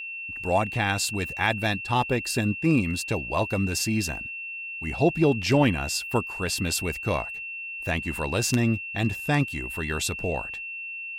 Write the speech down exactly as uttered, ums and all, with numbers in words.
broadcasts with Advent topics and themes to welcome the season. We hope you'll join us for Christmas with Cook. Thank you for listening, and thank you for your support.